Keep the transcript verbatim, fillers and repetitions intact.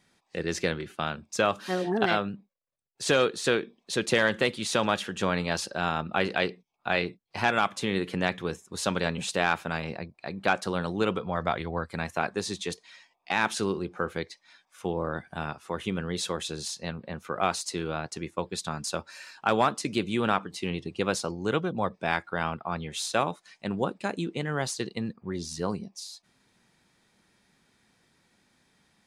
It is going to be fun. So, I love um, it. so, so, so Taryn, thank you so much for joining us. Um, I, I, I had an opportunity to connect with, with somebody on your staff, and I, I, I got to learn a little bit more about your work. And I thought this is just absolutely perfect for, uh, for human resources and, and for us to, uh, to be focused on. So I want to give you an opportunity to give us a little bit more background on yourself and what got you interested in resilience.